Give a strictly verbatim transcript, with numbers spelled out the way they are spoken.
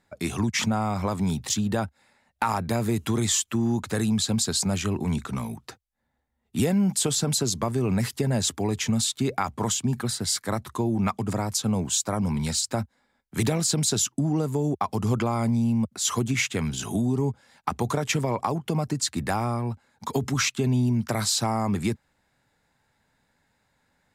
i hlučná hlavní třída a davy turistů, kterým jsem se snažil uniknout. Jen co jsem se zbavil nechtěné společnosti a prosmíkl se zkratkou na odvrácenou stranu města, vydal jsem se s úlevou a odhodláním schodištěm vzhůru a pokračoval automaticky dál k opuštěným trasám vět...